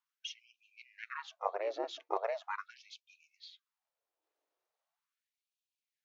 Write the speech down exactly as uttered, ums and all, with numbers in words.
Negres o greses o gres verdoses píguides.